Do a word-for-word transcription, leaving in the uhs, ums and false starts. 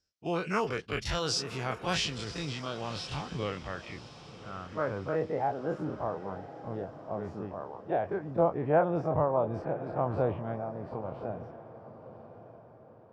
Well, no, but, but tell us if you have questions or things you might want us to talk about in part two. Um, right, but if they haven't listened to part one, oh yeah, obviously part one. Yeah, if you, don't, if you haven't listened to part one, this, this conversation might not make so much sense.